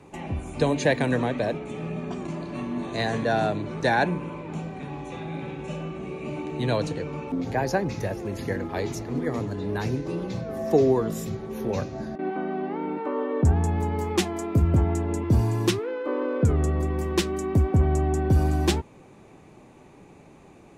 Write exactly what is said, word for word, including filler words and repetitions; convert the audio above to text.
Don't check under my bed. And, um, Dad, you know what to do. Guys, I'm deathly scared of heights, and we are on the ninety-fourth floor.